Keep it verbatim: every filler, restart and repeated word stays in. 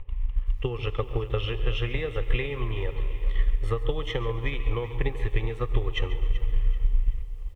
Тоже какое-то железо, клеем нет. Заточен он, видите, но в принципе не заточен.